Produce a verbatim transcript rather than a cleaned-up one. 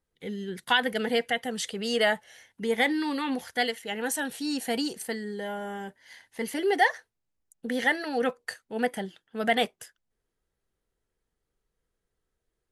القاعدة الجماهيرية بتاعتها مش كبيرة، بيغنوا نوع مختلف. يعني مثلا في فريق في ال- في الفيلم ده بيغنوا روك وميتال، هما بنات.